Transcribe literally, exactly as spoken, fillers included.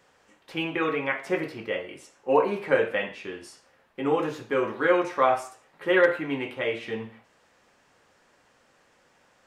team building activity days, or eco-adventures, in order to build real trust, clearer communication,